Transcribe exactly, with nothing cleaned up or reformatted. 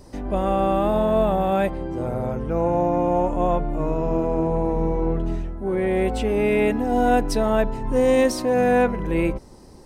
by the law of old, which in a type this heavenly